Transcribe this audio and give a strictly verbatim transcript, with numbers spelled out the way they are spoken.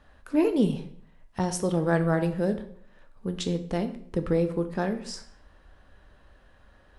"Granny," asked Little Red Riding Hood, when she had thanked the brave woodcutters,